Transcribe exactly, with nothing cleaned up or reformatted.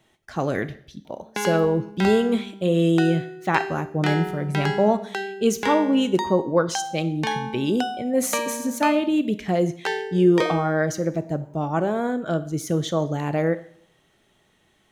colored people. So being a fat Black woman, for example, is probably the quote worst thing you could be in this society, because you are sort of at the bottom of the social ladder